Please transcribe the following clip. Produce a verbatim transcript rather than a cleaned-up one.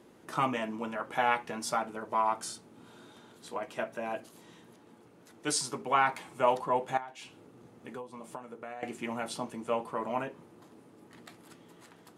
come in when they're packed inside of their box. So I kept that. This is the black Velcro patch that goes on the front of the bag if you don't have something Velcroed on it.